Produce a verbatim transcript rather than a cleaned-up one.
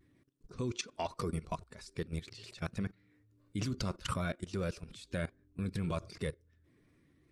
Coach Okoгийн podcast гэж нэрлэж байгаа тийм ээ. Илүү тодорхой, илүү ойлгомжтой өнөөдрийн бодол гээд